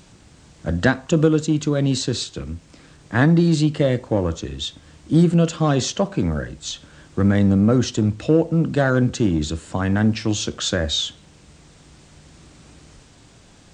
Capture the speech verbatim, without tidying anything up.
Adaptability to any system and easy care qualities, even at high stocking rates, remain the most important guarantees of financial success.